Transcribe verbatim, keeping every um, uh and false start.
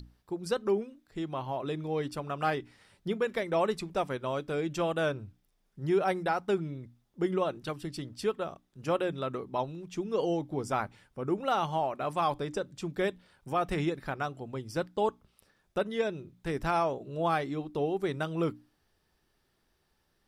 cũng rất đúng khi mà họ lên ngôi trong năm nay. Nhưng bên cạnh đó thì chúng ta phải nói tới Jordan. Như anh đã từng bình luận trong chương trình trước đó, Jordan là đội bóng trúng ngựa ô của giải và đúng là họ đã vào tới trận chung kết và thể hiện khả năng của mình rất tốt. Tất nhiên, thể thao ngoài yếu tố về năng lực